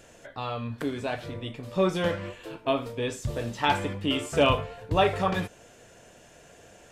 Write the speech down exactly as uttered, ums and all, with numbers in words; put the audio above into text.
um, who is actually the composer of this fantastic piece. So, like, comment,